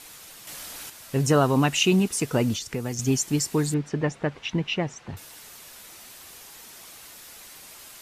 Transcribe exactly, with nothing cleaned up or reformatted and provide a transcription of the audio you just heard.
В деловом общении психологическое воздействие используется достаточно часто.